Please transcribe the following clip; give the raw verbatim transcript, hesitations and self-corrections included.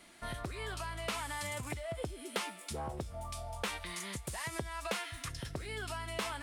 Real bunny one and every day. Time and never. Real bunny one